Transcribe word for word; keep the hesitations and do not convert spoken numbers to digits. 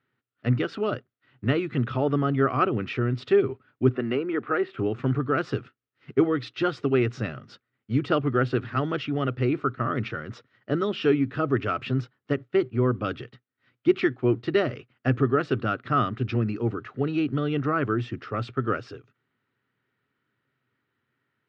And guess what? Now you can call them on your auto insurance too with the Name Your Price tool from Progressive. It works just the way it sounds. You tell Progressive how much you want to pay for car insurance, and they'll show you coverage options that fit your budget. Get your quote today at Progressive dot com to join the over twenty-eight million drivers who trust Progressive.